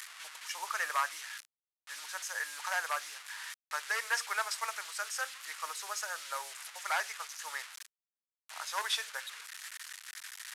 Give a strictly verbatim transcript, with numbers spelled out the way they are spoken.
مشوقا اللي بعديها للمسلسل الحلقه اللي بعديها، فتلاقي الناس كلها مسحوله في المسلسل يخلصوه مثلا لو فتحوه في العادي يخلصوه في يومين عشان هو بيشدك.